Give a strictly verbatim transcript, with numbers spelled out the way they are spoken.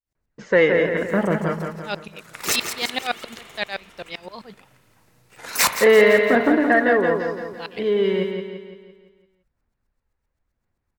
Sí, esa es razón. Ok. ¿Y quién le va a contestar a Victoria, vos o yo? Eh, puedes contestarle vos. Dale. Y